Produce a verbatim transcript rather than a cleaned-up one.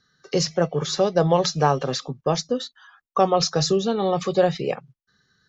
És precursor de molts d'altres compostos com els que s'usen en la fotografia.